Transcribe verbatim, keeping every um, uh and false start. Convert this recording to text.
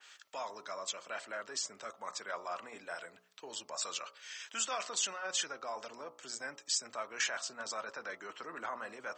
Bağlı qalacaq, rəflərdə istintaq materiallarını illərin tozu basacaq. Düzdür, artıq cinayət işi də qaldırılıb, prezident istintaqı şəxsi nəzarətə də götürüb, İlham Əliyev və